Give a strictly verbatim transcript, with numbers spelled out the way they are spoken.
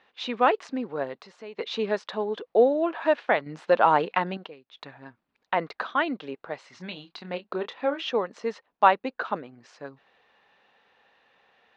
She writes me word to say that she has told all her friends that I am engaged to her, and kindly presses me to make good her assurances by becoming so.